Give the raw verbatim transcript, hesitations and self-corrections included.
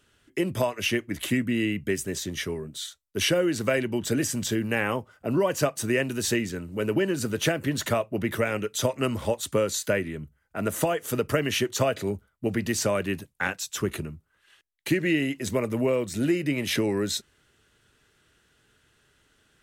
in partnership with Q B E Business Insurance. The show is available to listen to now and right up to the end of the season, when the winners of the Champions Cup will be crowned at Tottenham Hotspur Stadium and the fight for the Premiership title will be decided at Twickenham. Q B E is one of the world's leading insurers